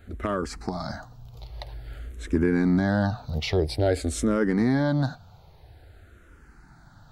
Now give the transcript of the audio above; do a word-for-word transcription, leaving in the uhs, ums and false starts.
the power supply. Let's get it in there, make sure it's nice and snug and in.